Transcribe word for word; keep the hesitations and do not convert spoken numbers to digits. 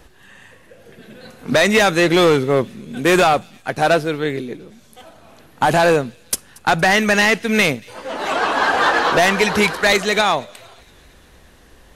बहन जी आप देख लो उसको, दे दो आप, अठारह सौ रुपए के ले लो। अठारह सौ अब बहन बनाए तुमने, बहन के लिए ठीक प्राइस लगाओ।